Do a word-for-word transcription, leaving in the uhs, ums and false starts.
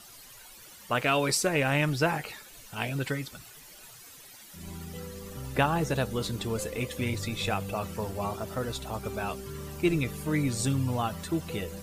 Like I always say, I am Zach. I am the tradesman. Guys that have listened to us at H V A C Shop Talk for a while have heard us talk about getting a free Zoom Lock toolkit